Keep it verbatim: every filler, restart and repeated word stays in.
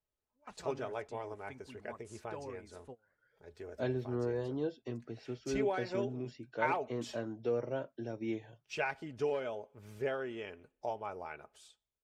I told you I liked Marlon Mack this week. I think he finds the end zone. I do. I think a los nueve años empezó su educación musical out. en Andorra la Vieja. Jackie Doyle, very in all my lineups.